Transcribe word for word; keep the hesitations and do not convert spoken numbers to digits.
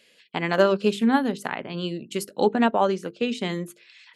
and another location on the other side. And you just open up all these locations